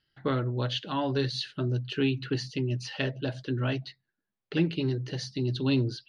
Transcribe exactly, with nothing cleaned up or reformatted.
Blackbird watched all this from the tree, twisting its head left and right, blinking and testing its wings.